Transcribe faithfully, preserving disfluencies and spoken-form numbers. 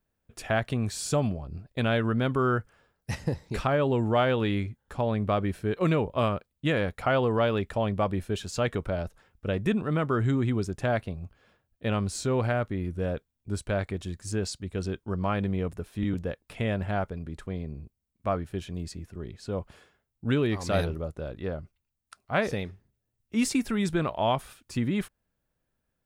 attacking someone. And I remember yeah. Kyle O'Reilly calling Bobby Fish. Oh, no. Uh, yeah, Kyle O'Reilly calling Bobby Fish a psychopath. But I didn't remember who he was attacking. And I'm so happy that this package exists because it reminded me of the feud that can happen between Bobby Fish and E C three. So really excited oh, about that. Yeah. I, Same. E C three's been off T V